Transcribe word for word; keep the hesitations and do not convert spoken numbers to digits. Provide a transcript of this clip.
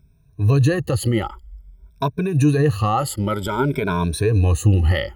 وجہ تسمیہ: اپنے جزءِ خاص مرجان کے نام سے موسوم ہے۔